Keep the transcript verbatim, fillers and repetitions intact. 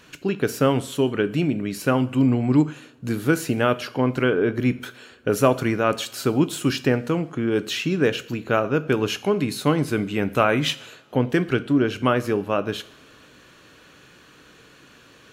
Explicação sobre a diminuição do número de vacinados contra a gripe. As autoridades de saúde sustentam que a descida é explicada pelas condições ambientais com temperaturas mais elevadas